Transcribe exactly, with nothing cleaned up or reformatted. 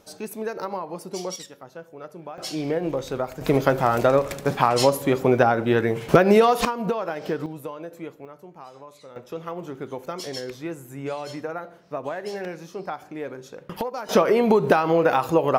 تشخیص میدن، اما حواستون باشه که قشنگ خونتون باید ایمن باشه وقتی که میخواین پرنده رو به پرواز توی خونه در بیارین. و نیاز هم دارن که روزانه توی خونتون پرواز کنن، چون همونجور که گفتم انرژی زیادی دارن و باید این انرژیشون تخلیه بشه. خب بچه‌ها این بود در مورد اخلاق و